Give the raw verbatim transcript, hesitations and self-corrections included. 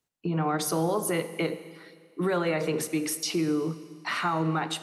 you know, our souls, it, it really, I think, speaks to how much